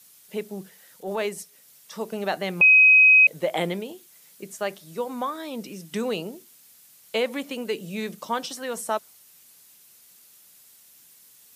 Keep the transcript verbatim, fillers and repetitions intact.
People always talking about their mind, the enemy. It's like your mind is doing everything that you've consciously or sub